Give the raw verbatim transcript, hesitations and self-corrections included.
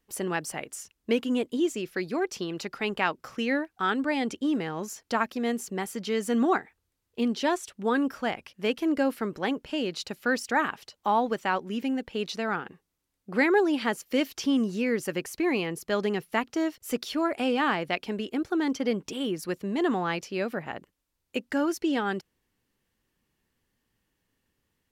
and websites, making it easy for your team to crank out clear, on-brand emails, documents, messages, and more. In just one click, they can go from blank page to first draft, all without leaving the page they're on. Grammarly has fifteen years of experience building effective, secure A I that can be implemented in days with minimal I T overhead. It goes beyond